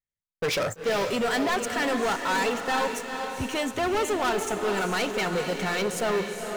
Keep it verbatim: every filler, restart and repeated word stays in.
For sure. Still, you know, and that's kind of what I felt, because there was a lot of stuff going on in my family at the time, so